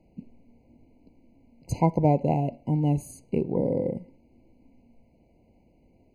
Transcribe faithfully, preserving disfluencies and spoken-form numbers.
talk about that unless it were